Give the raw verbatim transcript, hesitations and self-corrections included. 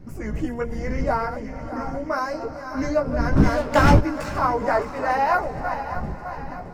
สื่อพิมพ์วันนี้หรือยังรู้ไหมเรื่องนั้นนั้นกลายเป็นข่าวใหญ่ไปแล้ว